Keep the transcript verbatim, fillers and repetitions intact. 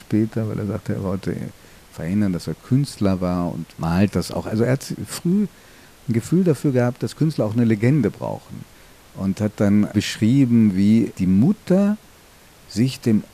später, weil er sagte, er wollte verhindern, dass er Künstler war und malt das auch. Also er hat früh ein Gefühl dafür gehabt, dass Künstler auch eine Legende brauchen und hat dann beschrieben, wie die Mutter sich dem